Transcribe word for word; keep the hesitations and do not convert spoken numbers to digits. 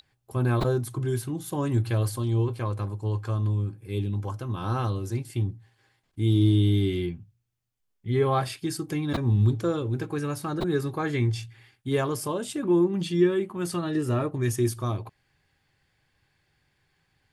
quando ela descobriu isso num sonho, que ela sonhou que ela tava colocando ele no porta-malas, enfim. E, e eu acho que isso tem, né, muita, muita coisa relacionada mesmo com a gente. E ela só chegou um dia e começou a analisar, eu conversei isso com a,